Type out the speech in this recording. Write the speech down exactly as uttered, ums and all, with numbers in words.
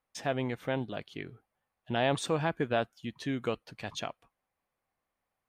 nice having a friend like you, and I am so happy that you two got to catch up.